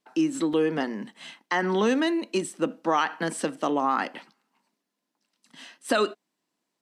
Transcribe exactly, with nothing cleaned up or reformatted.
is lumen, and lumen is the brightness of the light. So